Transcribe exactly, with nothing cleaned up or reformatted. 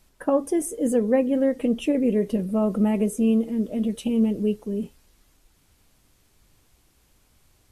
Cultus is a regular contributor to Vogue magazine and Entertainment Weekly.